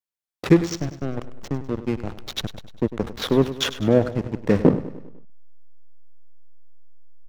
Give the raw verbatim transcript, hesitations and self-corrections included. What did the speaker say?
Тэр сайхан урдсын зургийг авч чадчих дуцруулж муу хийдэ.